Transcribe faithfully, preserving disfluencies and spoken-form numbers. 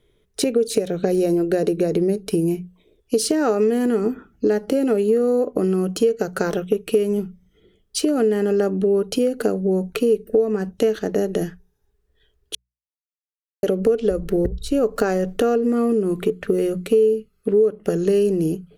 ci gucito ka yenyo gadigadi me tinge. I cawa meno latin Oyoo onongo tye ka kato ki kenyo ci oneno labwor tye ka wok ki i kwo matek adada. Obyelo bot labwor ci okayo tol ma onongo kitweyo ki rwot pa lee ni